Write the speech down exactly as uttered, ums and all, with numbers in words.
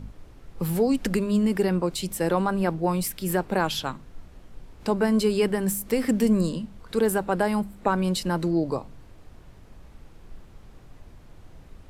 Wójt gminy Grębocice Roman Jabłoński zaprasza. To będzie jeden z tych dni, które zapadają w pamięć na długo.